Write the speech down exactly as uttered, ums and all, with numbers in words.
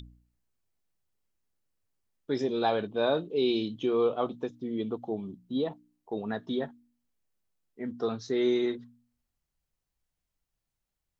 Pues eh, la verdad, eh, yo ahorita estoy viviendo con mi tía, con una tía, entonces